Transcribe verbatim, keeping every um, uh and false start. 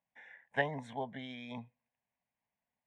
things will be